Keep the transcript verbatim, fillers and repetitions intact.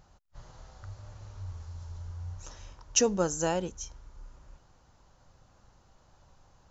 че базарить